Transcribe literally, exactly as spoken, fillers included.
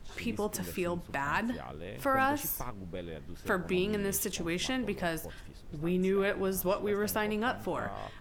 people to feel bad for us for being in this situation because we knew it was what we were signing up for.